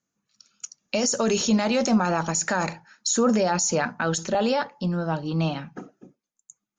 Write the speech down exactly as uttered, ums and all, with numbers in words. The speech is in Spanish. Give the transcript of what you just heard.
Es originario de Madagascar, sur de Asia, Australia y Nueva Guinea.